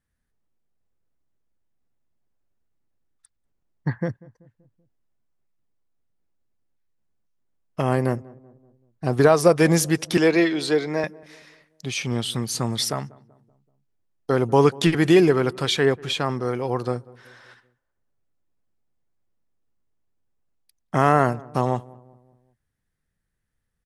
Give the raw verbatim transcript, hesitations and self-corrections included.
Aynen. Yani biraz da deniz bitkileri üzerine düşünüyorsun sanırsam. Böyle balık gibi değil de böyle taşa yapışan böyle orada. Ha, tamam.